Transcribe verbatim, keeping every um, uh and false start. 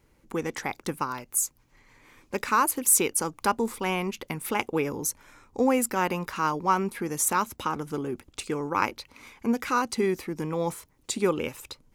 where the track divides. The cars have sets of double-flanged and flat wheels, always guiding car one through the south part of the loop to your right and the car two through the north to your left.